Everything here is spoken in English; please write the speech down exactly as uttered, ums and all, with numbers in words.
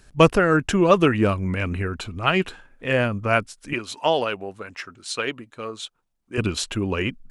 But there are two other young men here tonight, and that is all I will venture to say because it is too late.